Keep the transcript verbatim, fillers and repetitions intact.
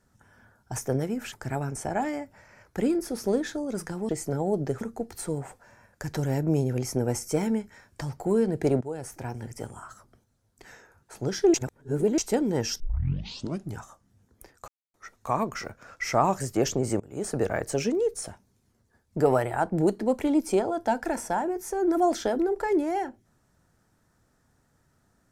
Остановившись в караван-сарае, принц услышал разговор на отдых купцов, которые обменивались новостями, толкуя наперебой о странных делах. «Слышали, величественное что на днях? Как же, шах здешней земли собирается жениться. Говорят, будто бы прилетела та красавица на волшебном коне».